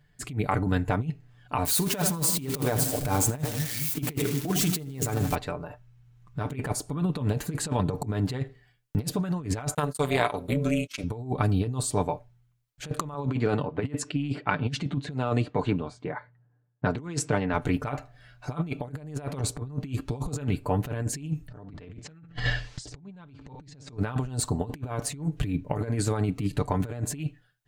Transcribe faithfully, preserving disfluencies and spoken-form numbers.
argumentami, ale v súčasnosti je to viac otázne, i keď určite nie zanedbateľné. Napríklad v spomenutom Netflixovom dokumente nespomenuli zástancovia o Biblii či Bohu ani jedno slovo. Všetko malo byť len o vedeckých a inštitucionálnych pochybnostiach. Na druhej strane napríklad hlavný organizátor spomenutých plochozemných konferencií, Robbie Davidson, spomína v ich popise svoju náboženskú motiváciu pri organizovaní týchto konferencií